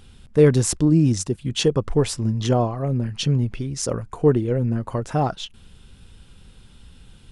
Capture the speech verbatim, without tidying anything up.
They are displeased if you chip a porcelain jar on their chimney-piece or a courtier in their cortege.